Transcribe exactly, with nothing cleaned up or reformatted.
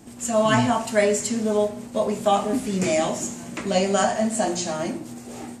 So I helped raise two little, what we thought were females, Layla and Sunshine.